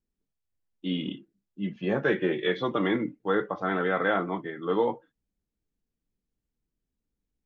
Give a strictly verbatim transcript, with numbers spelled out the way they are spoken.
Y, y fíjate que eso también puede pasar en la vida real, ¿no? Que luego